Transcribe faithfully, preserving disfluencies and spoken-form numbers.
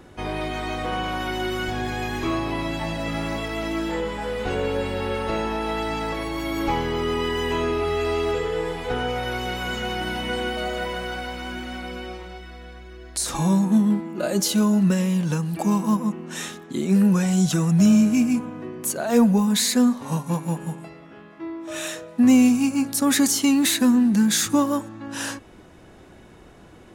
从来就没冷过，因为有你在我身后。你总是轻声地说，